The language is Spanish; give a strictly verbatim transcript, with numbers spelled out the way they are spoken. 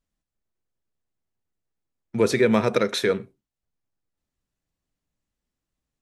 Pues sí que más atracción.